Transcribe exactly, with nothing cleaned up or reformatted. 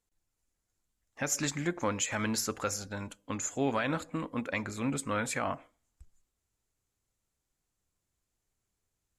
Herzlichen Glückwunsch, Herr Ministerpräsident, und frohe Weihnachten und ein gesundes neues Jahr!